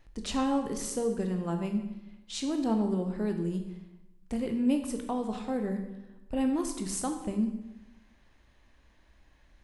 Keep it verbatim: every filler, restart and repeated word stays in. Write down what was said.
The child is so good and loving," she went on a little hurriedly, "that it makes it all the harder, but I must do something."